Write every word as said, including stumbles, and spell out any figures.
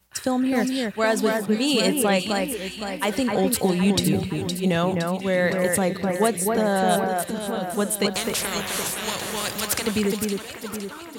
film here. here. Whereas with Whereas me, it's, it's like, like, it's like, I think I old school YouTube, YouTube, you know, you know where, where it's like, like what's, what's the, what's the, what's the, what's, the, what's going to be the,